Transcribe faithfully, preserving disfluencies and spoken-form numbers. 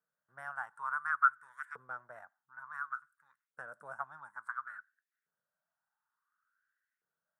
แมวหลายตัวแล้วแมวบางตัวก็ทำบางแบบแล้วแมวบางตัวแต่ละตัวทำไม่เหมือนกันสักแบบ